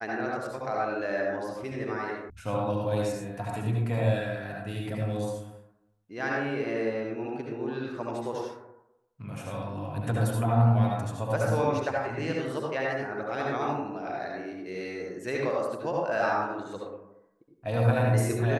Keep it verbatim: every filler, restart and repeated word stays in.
ان انا تاسكات على الموظفين اللي معايا. ما شاء الله كويس. تحت ايديك آه، قد ايه، كام موظف؟ يعني آه، ممكن نقول خمستاشر. ما شاء الله، انت المسؤول عنهم وعن بس هو مش تاسكاتهم. تحت ايديا بالظبط، يعني انا بتعامل معاهم آه، يعني آه، زي كاصدقاء آه، عمل بالظبط. ايوه فاهم، بس لان كل